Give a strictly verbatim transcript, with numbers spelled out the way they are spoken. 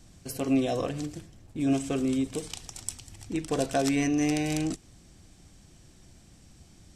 destornilladores, gente, y unos tornillitos. Y por acá vienen